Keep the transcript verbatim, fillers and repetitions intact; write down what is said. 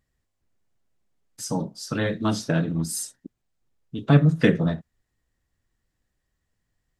そう、それマジであります。いっぱい持ってるとね、